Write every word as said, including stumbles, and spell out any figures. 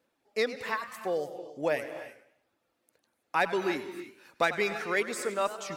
impactful way. I believe by being courageous enough to